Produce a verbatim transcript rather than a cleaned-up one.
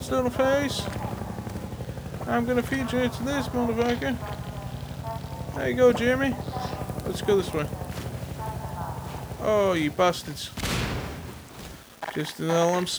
Still a face. I'm gonna feed you to this motherfucker. There you go, Jeremy. Let's go this way. Oh, you bastards. Just as I'm